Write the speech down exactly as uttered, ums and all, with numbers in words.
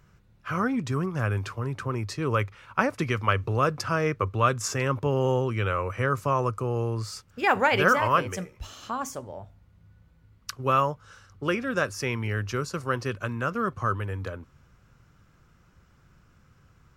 How are you doing that in twenty twenty-two? Like, I have to give my blood type, a blood sample, you know, hair follicles. Yeah, right, They're exactly. It's me. Impossible. Well, later that same year, Joseph rented another apartment in Denver.